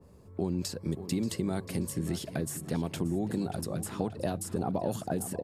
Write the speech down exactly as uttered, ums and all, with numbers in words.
Und mit dem Thema kennt sie sich als Dermatologin, also als Hautärztin, aber auch als